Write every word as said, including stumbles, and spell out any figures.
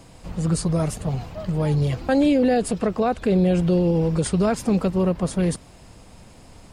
с государством в войне. Они являются прокладкой между государством, которое по своей